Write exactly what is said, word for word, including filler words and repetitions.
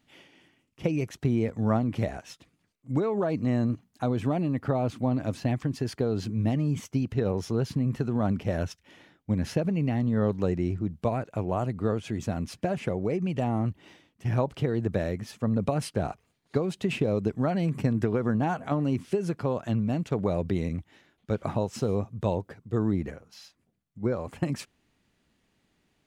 K X P Runcast. Will writing in, I was running across one of San Francisco's many steep hills listening to the Runcast when a seventy-nine-year-old lady who'd bought a lot of groceries on special waved me down to help carry the bags from the bus stop. Goes to show that running can deliver not only physical and mental well-being, but also bulk burritos. Will, thanks.